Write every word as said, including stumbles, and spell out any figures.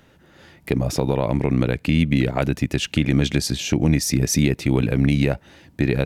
كما صدر أمر ملكي بإعادة تشكيل مجلس الشؤون السياسية والأمنية برئاسة